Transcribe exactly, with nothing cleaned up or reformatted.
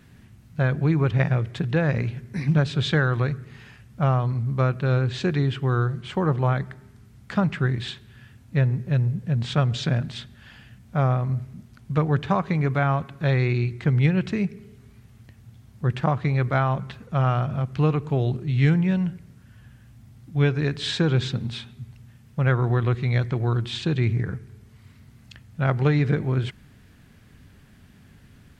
that we would have today necessarily, um, but uh, cities were sort of like countries in in, in some sense. Um, but we're talking about a community. We're talking about uh, a political union with its citizens whenever we're looking at the word city here. And I believe it was